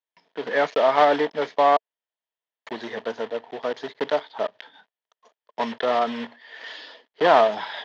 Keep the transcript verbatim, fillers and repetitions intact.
Das erste Aha-Erlebnis war: Fuhr sich ja besser berghoch, als ich gedacht habe. Und dann, ja